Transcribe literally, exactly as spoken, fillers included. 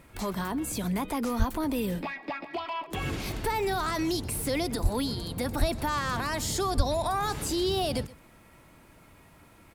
Programme sur natagora point b e. Panoramix, le druide, prépare un chaudron entier de...